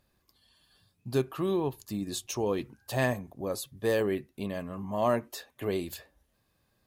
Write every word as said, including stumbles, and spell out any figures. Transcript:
The crew of the destroyed tank was buried in an unmarked grave.